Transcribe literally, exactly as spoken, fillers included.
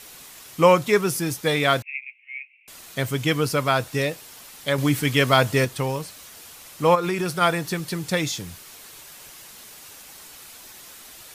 Lord, give us this day our daily bread, and forgive us of our debt, and we forgive our debtors. Lord, lead us not into temptation,